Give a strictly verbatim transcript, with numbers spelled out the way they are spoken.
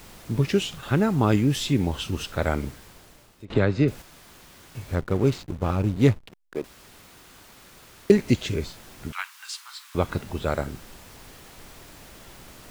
بہٕ چھُس ہنا مایوسی محسوس کران تِکیازِ ہیٚکو أسۍ واریاہ کٔرِتھ ییٚلہِ تہِ چھِ أسۍ لندنس منٛز وقت گُزاران۔